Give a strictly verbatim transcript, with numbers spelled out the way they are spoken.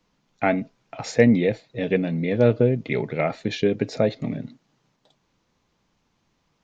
An Arsenjew erinnern mehrere geographische Bezeichnungen.